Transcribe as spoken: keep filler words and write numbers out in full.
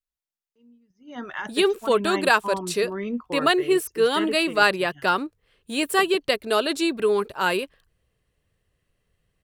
یم فوٹوگرافر چھ تمن ہنٛز کٲم گٔیہ واریاہ کم ییٖژاہ یہ ٹیکنالوجی برٛونٛٹھ آیہ۔